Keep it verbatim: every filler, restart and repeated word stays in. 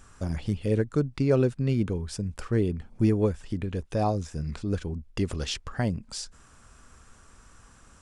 Uh, he had a good deal of needles and thread, wherewith he did a thousand little devilish pranks.